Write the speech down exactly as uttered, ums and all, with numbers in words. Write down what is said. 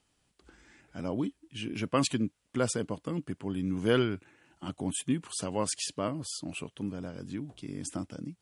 Alors oui, je, je pense qu'il y a une place importante, puis pour les nouvelles en continu, pour savoir ce qui se passe, on se retourne vers la radio qui est instantanée.